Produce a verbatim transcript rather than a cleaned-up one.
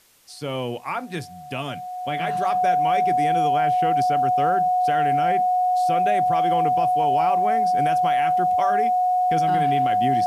So I'm just done. Like, I dropped that mic at the end of the last show, December third, Saturday night. Sunday, probably going to Buffalo Wild Wings, and that's my after party because I'm uh. going to need my beauty